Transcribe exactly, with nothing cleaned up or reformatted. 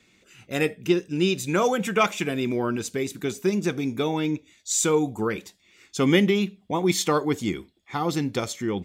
And it get, needs no introduction anymore in this space because things have been going so great. So Mindy, why don't we start with you? How's industrial